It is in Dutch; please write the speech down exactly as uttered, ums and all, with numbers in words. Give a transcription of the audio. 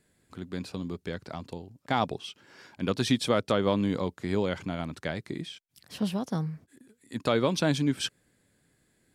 bent van een beperkt aantal kabels. En dat is iets waar Taiwan nu ook heel erg naar aan het kijken is. Zoals wat dan? In Taiwan zijn ze nu verschillend.